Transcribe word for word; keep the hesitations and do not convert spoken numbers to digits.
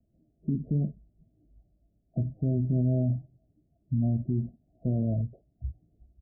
feature a circular motif ferrite.